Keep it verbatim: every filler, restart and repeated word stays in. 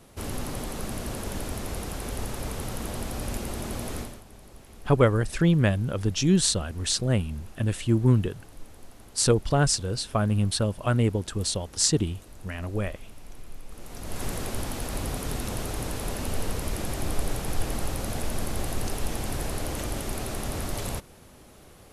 However, three men of the Jews' side were slain, and a few wounded. So Placidus, finding himself unable to assault the city, ran away.